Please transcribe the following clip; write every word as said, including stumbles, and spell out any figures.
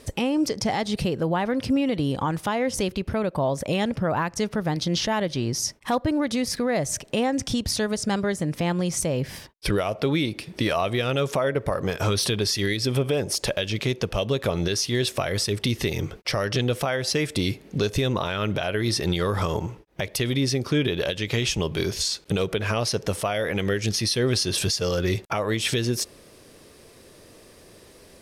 It's aimed to educate the Wyvern community on fire safety protocols and proactive prevention strategies, helping reduce risk and keep service members and families safe. Throughout the week, the Aviano Fire Department hosted a series of events to educate the public on this year's fire safety theme. Charge into fire safety, lithium-ion batteries in your home. Activities included educational booths, an open house at the Fire and Emergency Services facility, outreach visits